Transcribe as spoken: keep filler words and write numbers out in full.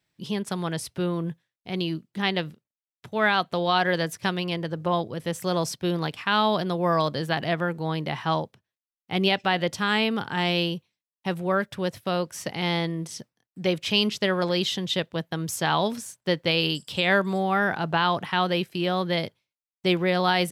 hand someone a spoon and you kind of pour out the water that's coming into the boat with this little spoon. Like, how in the world is that ever going to help? And yet by the time I have worked with folks and they've changed their relationship with themselves, that they care more about how they feel, that they realize